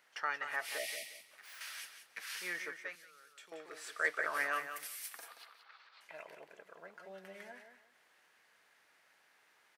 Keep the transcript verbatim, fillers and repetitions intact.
trying to have to use your finger or tool to scrape it around. Got a little bit of a wrinkle in there.